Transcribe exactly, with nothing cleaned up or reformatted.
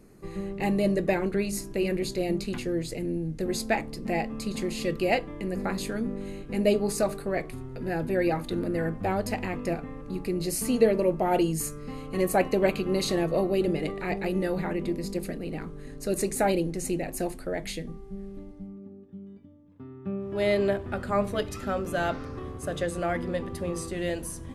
And then the boundaries, they understand teachers and the respect that teachers should get in the classroom. And they will self-correct uh, very often when they're about to act up. You can just see their little bodies, and it's like the recognition of, oh, wait a minute, I, I know how to do this differently now. So it's exciting to see that self-correction. When a conflict comes up, such as an argument between students,